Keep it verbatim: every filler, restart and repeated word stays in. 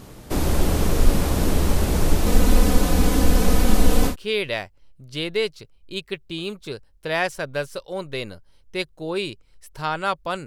खेढ ऐ जेह्‌दे च इक टीम च त्रै सदस्य होंदे न ते कोई स्थानापन्न